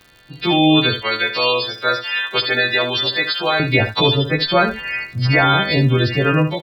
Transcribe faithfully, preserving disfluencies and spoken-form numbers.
tú, después de todas estas cuestiones de abuso sexual, de acoso sexual, ya endurecieron un poco